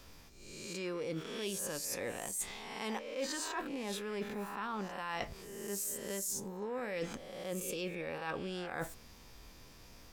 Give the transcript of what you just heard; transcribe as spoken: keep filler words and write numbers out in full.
do in place of service. And it just struck me as really profound that this this Lord and Savior that we are